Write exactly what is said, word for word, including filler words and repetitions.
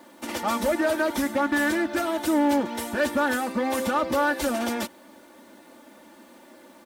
Ngoja dakika mbili tatu, pesa yako utapata.